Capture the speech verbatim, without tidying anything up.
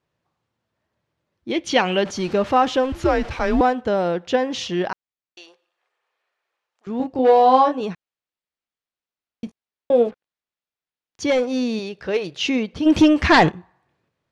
也讲了几个发生在台湾的真实案例。如果你建议可以去听听看。